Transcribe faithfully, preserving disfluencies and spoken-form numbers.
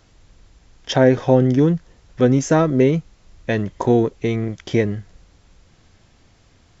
Chai Hon Yoong Vanessa Mae and Koh Eng Kian